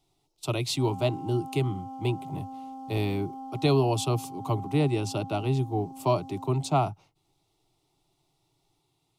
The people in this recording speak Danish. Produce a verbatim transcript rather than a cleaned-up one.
så der ikke siver vand ned gennem minkene. Øh, og derudover så konkluderer de altså, at der er risiko for, at det kun tager